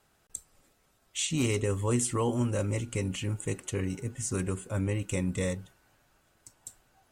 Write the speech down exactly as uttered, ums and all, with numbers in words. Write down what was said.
She had a voice role on the "American Dream Factory" episode of "American Dad!".